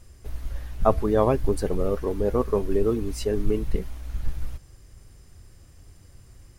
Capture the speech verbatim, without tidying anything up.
Apoyaba al conservador Romero Robledo inicialmente.